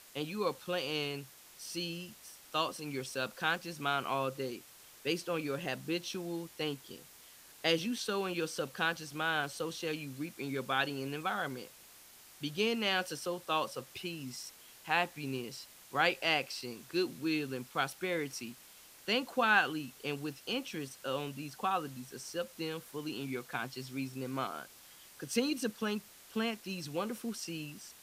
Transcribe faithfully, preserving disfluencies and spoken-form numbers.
and you are planting seeds, thoughts in your subconscious mind all day based on your habitual thinking. As you sow in your subconscious mind, so shall you reap in your body and environment. Begin now to sow thoughts of peace, happiness, right action, goodwill, and prosperity. Think quietly and with interest on these qualities. Accept them fully in your conscious reasoning mind. Continue to plant, plant these wonderful seeds